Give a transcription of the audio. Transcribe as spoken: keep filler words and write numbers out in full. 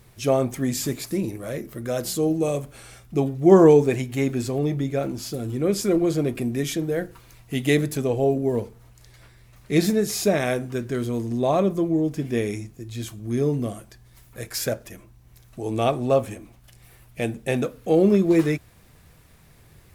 John three sixteen, right? For God so loved the world that he gave his only begotten son. You notice that there wasn't a condition there? He gave it to the whole world. Isn't it sad that there's a lot of the world today that just will not accept him, will not love him? And and the only way they